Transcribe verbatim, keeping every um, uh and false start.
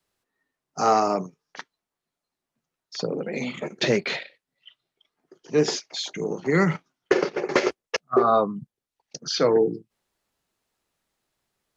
Um, so let me take this stool here. Um, so